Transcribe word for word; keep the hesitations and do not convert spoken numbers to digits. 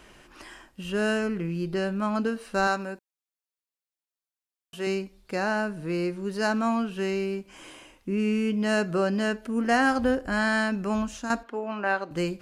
Je lui demande femme, qu'avez-vous à manger? Une bonne poularde, un bon chapon lardé.